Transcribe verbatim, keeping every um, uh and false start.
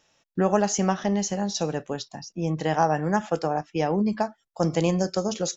Luego las imágenes eran sobrepuestas y entregaban una fotografía única conteniendo todos los